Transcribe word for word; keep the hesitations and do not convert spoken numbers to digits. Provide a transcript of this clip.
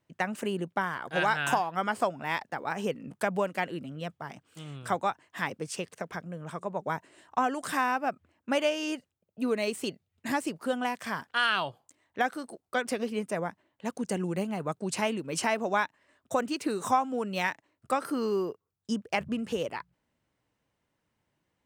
ติดตั้งฟรีหรือเปล่าเพราะว่าของเอามาส่งแล้วแต่ว่าเห็นกระบวนการอื่นอย่างเงียบไปเขาก็หายไปเช็คสักพักนึงแล้วเขาก็บอกว่าอ๋อลูกค้าแบบไม่ได้อยู่ในสิทธิ์ห้าสิบเครื่องแรกค่ะอ้าวแล้วคือก็ฉันก็คิดในใจว่าแล้วกูจะรู้ได้ไงว่ากูใช่หรือไม่ใช่เพราะว่าคนที่ถือข้อมูลเนี้ยก็คืออีแอดมินเพจอะ